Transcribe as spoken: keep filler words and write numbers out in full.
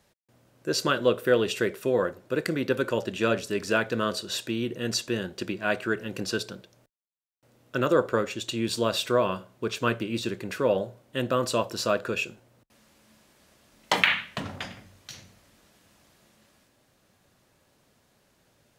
This might look fairly straightforward, but it can be difficult to judge the exact amounts of speed and spin to be accurate and consistent. Another approach is to use less straw, which might be easier to control, and bounce off the side cushion.